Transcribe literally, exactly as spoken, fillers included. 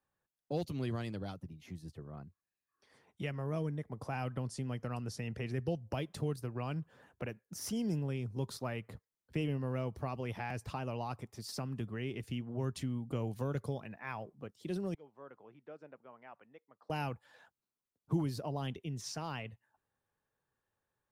ultimately running the route that he chooses to run. Yeah, Moreau and Nick McLeod don't seem like they're on the same page. They both bite towards the run, but it seemingly looks like Fabian Moreau probably has Tyler Lockett to some degree if he were to go vertical and out, but he doesn't really go vertical. He does end up going out, but Nick McLeod, who is aligned inside,